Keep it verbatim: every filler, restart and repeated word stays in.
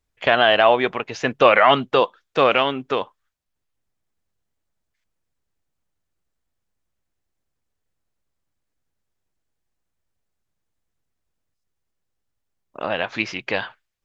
Canadá era obvio porque está en Toronto, Toronto. Ah, era física.